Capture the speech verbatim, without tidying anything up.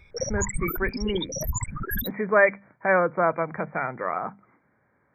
in a secret meet. And she's like, hey, what's up? I'm Cassandra.